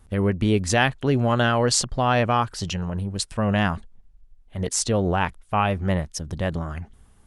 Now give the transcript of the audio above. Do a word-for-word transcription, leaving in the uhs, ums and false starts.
There would be exactly one hour's supply of oxygen when he was thrown out, and it still lacked five minutes of the deadline.